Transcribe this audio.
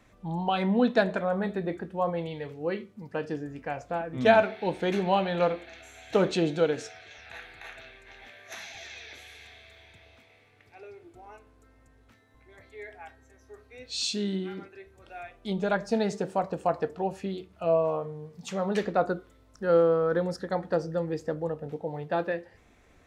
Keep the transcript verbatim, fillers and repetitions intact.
mai multe antrenamente decât oamenii nevoi, îmi place să zic asta, mm. chiar oferim oamenilor tot ce își doresc. Și interacțiunea este foarte, foarte profi uh, și mai mult decât atât, uh, Remus, cred că am putea să dăm vestea bună pentru comunitate.